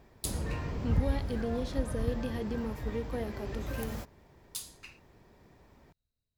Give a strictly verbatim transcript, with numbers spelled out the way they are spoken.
Mvua ilinyesha zaidi hadi mafuriko yakatokea.